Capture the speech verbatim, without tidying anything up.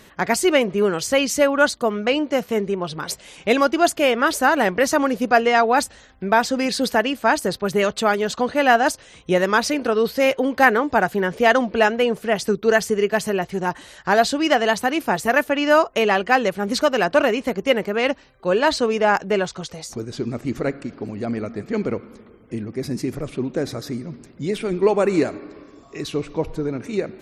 a casi veintiuno, seis euros con veinte céntimos más. El motivo es que Emasa, la empresa municipal de aguas, va a subir sus tarifas después de ocho años congeladas y además se introduce un canon para financiar un plan de infraestructuras hídricas en la ciudad. A la subida de las tarifas se ha referido el alcalde Francisco de la Torre. Dice que tiene que ver con la subida de los costes. Puede ser una cifra que como llame la atención, pero en lo que es en cifra absoluta es así, ¿no? Y eso englobaría esos costes de energía